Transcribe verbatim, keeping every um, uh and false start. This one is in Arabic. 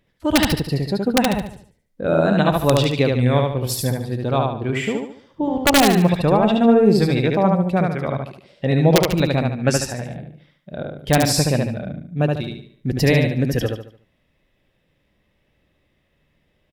فرحت التيك توك وبحثت أن أفضل شقة بنيويورك بستمائة وخمسين دولار مدري وشو، وطلع المحتوى عشان أوري زميلي. طبعا كانت عبارة يعني الموضوع كله كان مزحة يعني. كان السكن ما أدري مترين متر